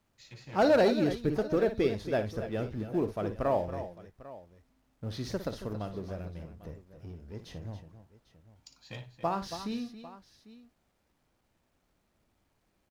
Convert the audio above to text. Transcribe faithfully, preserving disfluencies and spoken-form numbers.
Allora io, spettatore, penso, dai, mi sta pigliando più il culo, fa le prove, non si sta trasformando veramente, e invece no. Passi,